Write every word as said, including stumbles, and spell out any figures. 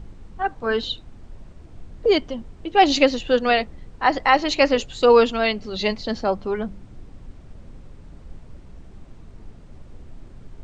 Ah, pois. Podia ter. E tu achas que essas pessoas não eram. ach- Achas que essas pessoas não eram inteligentes nessa altura?